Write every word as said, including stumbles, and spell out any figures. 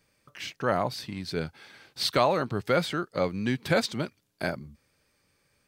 Strauss. He's a scholar and professor of New Testament at